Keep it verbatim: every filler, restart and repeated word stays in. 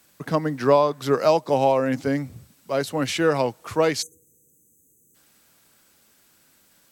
overcoming drugs or alcohol or anything, but I just want to share how Christ